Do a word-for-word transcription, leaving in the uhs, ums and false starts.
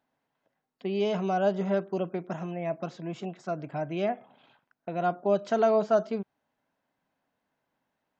तो ये हमारा जो है पूरा पेपर हमने यहाँ पर सोल्यूशन के साथ दिखा दिया है। अगर आपको अच्छा लगा हो साथियों